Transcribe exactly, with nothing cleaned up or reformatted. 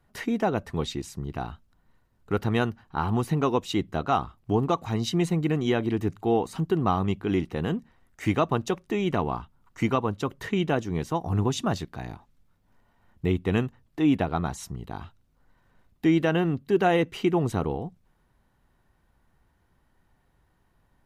트이다 같은 것이 있습니다. 그렇다면 아무 생각 없이 있다가 뭔가 관심이 생기는 이야기를 듣고 선뜻 마음이 끌릴 때는 귀가 번쩍 뜨이다와 귀가 번쩍 트이다 중에서 어느 것이 맞을까요? 네, 이때는 뜨이다가 맞습니다. 뜨이다는 뜨다의 피동사로